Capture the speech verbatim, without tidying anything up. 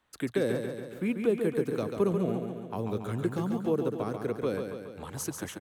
கிட்ட ஃபீட்பேக் கேட்டதுக்கு அப்புறமும் அவங்க கண்டுக்காம போறத பார்க்கறப்ப மனசு கஷ்டம்.